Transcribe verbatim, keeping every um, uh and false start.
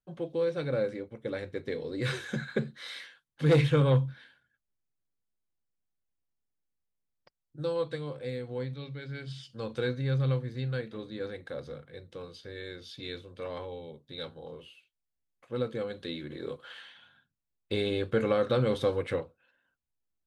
Un poco desagradecido porque la gente te odia, pero no tengo, eh, voy dos veces, no, tres días a la oficina y dos días en casa, entonces sí es un trabajo, digamos, relativamente híbrido. Eh, pero la verdad me gusta mucho.